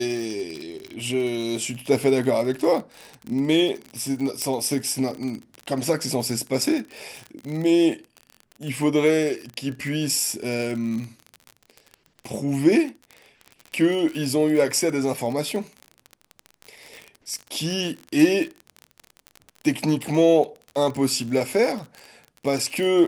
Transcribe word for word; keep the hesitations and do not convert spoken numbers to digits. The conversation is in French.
Et je suis tout à fait d'accord avec toi, mais c'est c'est- c'est comme ça que c'est censé se passer. Mais il faudrait qu'ils puissent euh, prouver qu'ils ont eu accès à des informations. Ce qui est techniquement impossible à faire, parce que